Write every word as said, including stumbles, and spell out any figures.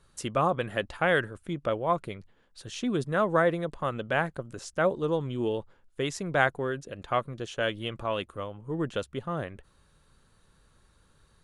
See, Bobbin had tired her feet by walking, so she was now riding upon the back of the stout little mule, facing backwards and talking to Shaggy and Polychrome, who were just behind.